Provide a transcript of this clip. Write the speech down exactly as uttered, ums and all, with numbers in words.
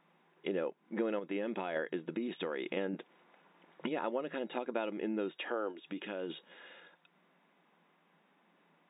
you know, going on with the Empire is the B story. And, yeah, I want to kind of talk about them in those terms because